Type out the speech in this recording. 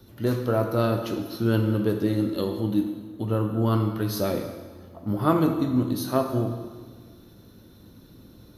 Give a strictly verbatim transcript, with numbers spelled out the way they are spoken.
Lihat perata cukuan nabeting ehudit udar guan presai Muhammad ibnu Ishaqu